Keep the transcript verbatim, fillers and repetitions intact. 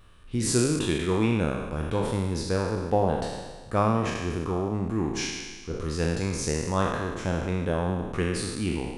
He saluted Rowena by doffing his velvet bonnet, garnished with a golden brooch, representing Saint Michael trampling down the Prince of Evil.